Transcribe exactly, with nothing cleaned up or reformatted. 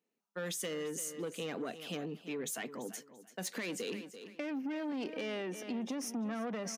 versus looking at what can be recycled. That's crazy. It really is. You just notice